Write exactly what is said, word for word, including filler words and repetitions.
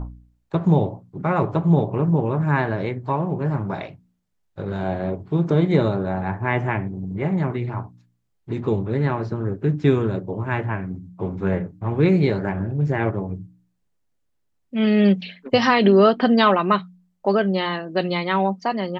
Cấp một, bắt đầu cấp một, lớp một lớp hai là em có một cái thằng bạn là cứ tới giờ là hai thằng dắt nhau đi học, đi cùng với nhau, xong rồi tới trưa là cũng hai thằng cùng về, không biết giờ thằng nó sao rồi. Ừ. Thế hai đứa thân nhau lắm à? Có gần nhà gần nhà nhau không? Sát nhà nhau?